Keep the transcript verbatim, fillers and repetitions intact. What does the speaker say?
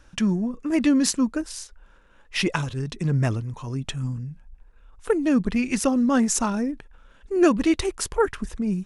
Do, my dear Miss Lucas," she added in a melancholy tone, "for nobody is on my side. Nobody takes part with me.